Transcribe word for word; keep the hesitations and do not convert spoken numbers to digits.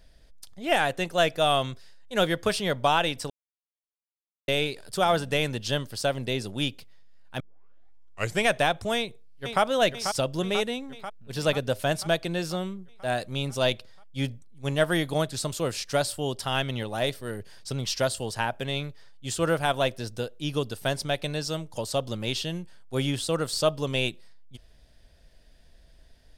Yeah, I think like, um, you know, if you're pushing your body to day, two hours a day in the gym for seven days a week, I, mean, I think at that point, you're probably like sublimating, which is like a defense mechanism. That means like you, whenever you're going through some sort of stressful time in your life or something stressful is happening, you sort of have like this the ego defense mechanism called sublimation, where you sort of sublimate